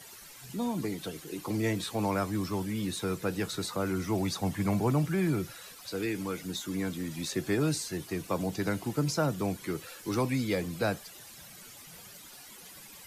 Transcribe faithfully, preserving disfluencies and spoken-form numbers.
Non, mais combien ils seront dans la rue aujourd'hui? Ça veut pas dire que ce sera le jour où ils seront plus nombreux non plus. Vous savez, moi, je me souviens du, du C P E, c'était pas monté d'un coup comme ça. Donc, euh, aujourd'hui, il y a une date